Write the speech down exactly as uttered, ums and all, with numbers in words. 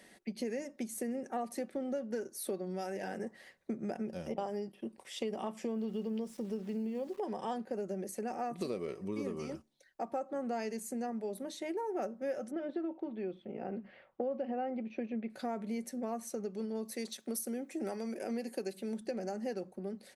Bir kere Bixen'in altyapında da sorun var yani. Ben, Evet. yani şeyde Afyon'da durum nasıldır bilmiyorum ama Ankara'da mesela Burada artık da böyle. Burada da böyle. bildiğin apartman dairesinden bozma şeyler var ve adına özel okul diyorsun yani. Orada herhangi bir çocuğun bir kabiliyeti varsa da bunun ortaya çıkması mümkün mü? Ama Amerika'daki muhtemelen her okulun